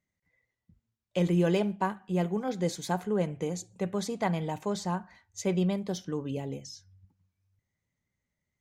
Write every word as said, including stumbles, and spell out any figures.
El río Lempa y algunos de sus afluentes depositan en la fosa sedimentos fluviales.